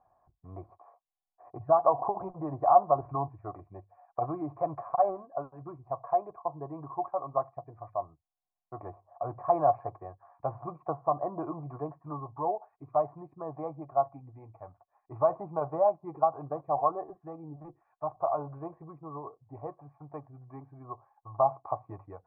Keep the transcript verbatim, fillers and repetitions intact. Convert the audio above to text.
nichts. Ich sage auch, guck ihn dir nicht an, weil es lohnt sich wirklich nicht. Weil wirklich, ich kenne keinen, also wirklich, ich habe keinen getroffen, der den geguckt hat und sagt, ich habe den verstanden. Wirklich. Also keiner checkt den. Das ist wirklich, das ist am Ende irgendwie, du denkst dir nur so, Bro, ich weiß nicht mehr, wer hier gerade gegen wen kämpft. Ich weiß nicht mehr, wer hier gerade in welcher Rolle ist, wer gegen wen, was, also du denkst dir wirklich nur so, die Hälfte des Films denkst du, du denkst dir so, was passiert hier?